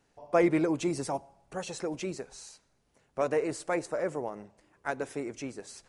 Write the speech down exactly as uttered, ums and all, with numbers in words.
baby little Jesus, our precious little Jesus. But there is space for everyone at the feet of Jesus.